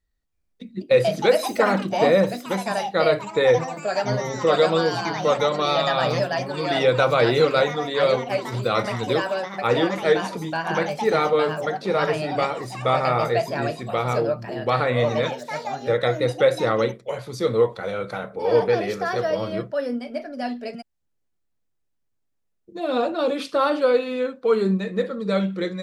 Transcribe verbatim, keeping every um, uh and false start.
É, se tivesse esse caractere, se tivesse esse caractere no programa, no programa não lia, dava erro lá e não lia os dados, entendeu? Aí eu, aí eu descobri como é que tirava, como é que tirava esse barra, esse barra, esse, esse barra, o, o barra N, né? Que era caractere especial. Aí, pô, funcionou, cara. Cara, pô, beleza, isso é bom, viu? Pô, nem pra me dar emprego, né? Não, não, era estágio aí, pô, nem, nem pra me dar um emprego,